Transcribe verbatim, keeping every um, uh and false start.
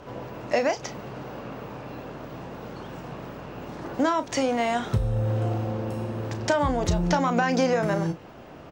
Evet. Ne yaptı yine ya? Tamam hocam, tamam ben geliyorum hemen.